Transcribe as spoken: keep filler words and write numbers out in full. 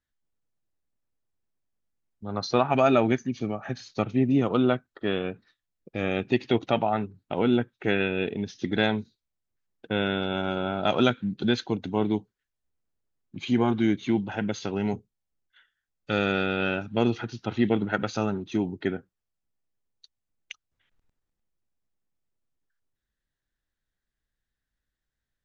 ما انا الصراحه بقى لو جيت لي في حته الترفيه دي هقول لك آه، آه، تيك توك طبعا، هقول لك آه، انستجرام، آه، هقول لك ديسكورد برضو، في برضو يوتيوب بحب استخدمه. آه، برضو في حته الترفيه برضو بحب استخدم يوتيوب وكده.